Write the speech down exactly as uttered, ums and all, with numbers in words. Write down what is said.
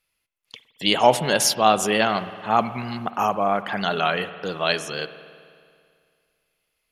Wir hoffen es zwar sehr, haben aber keinerlei Beweise.